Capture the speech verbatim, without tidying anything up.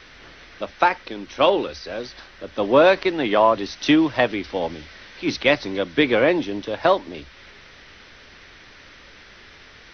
The Fat Controller says that the work in the yard is too heavy for me. He's getting a bigger engine to help me.